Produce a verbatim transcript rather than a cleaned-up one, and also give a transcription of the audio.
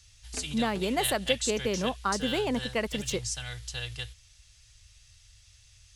நான் என்ன சப்ஜெக்ட் கேட்டேனோ அதுவே எனக்கு கிடைச்சிருச்சு.